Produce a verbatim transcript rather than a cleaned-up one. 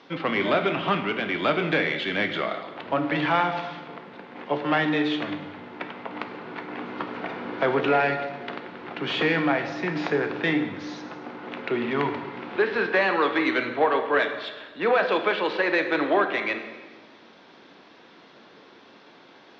From eleven hundred eleven days in exile. On behalf of my nation, I would like to share my sincere thanks to you. This is Dan Raviv in Port-au-Prince. U S officials say they've been working in